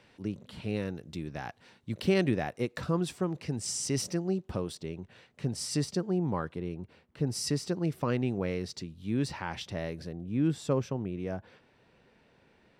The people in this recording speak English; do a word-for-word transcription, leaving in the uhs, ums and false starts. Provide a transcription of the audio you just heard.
can do that. You can do that. It comes from consistently posting, consistently marketing, consistently finding ways to use hashtags and use social media